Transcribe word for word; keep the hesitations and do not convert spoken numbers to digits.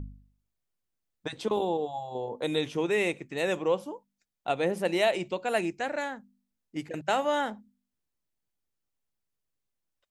De hecho, en el show de que tenía de Broso, a veces salía y toca la guitarra y cantaba.